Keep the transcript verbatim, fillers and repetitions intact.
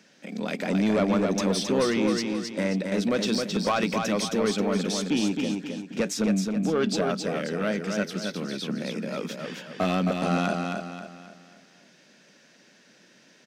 Like I knew I wanted to tell stories, and as much as the body could tell stories, I wanted to speak and get some words out there, right? Because that's what stories are made of. Um, uh,